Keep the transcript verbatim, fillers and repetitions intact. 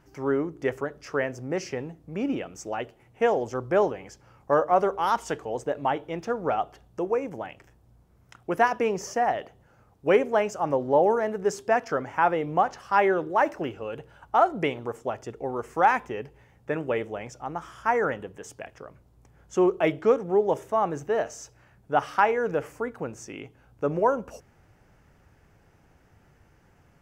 through different transmission mediums like hills or buildings or other obstacles that might interrupt the wavelength. With that being said, wavelengths on the lower end of the spectrum have a much higher likelihood of being reflected or refracted than wavelengths on the higher end of the spectrum. So a good rule of thumb is this: the higher the frequency, the more important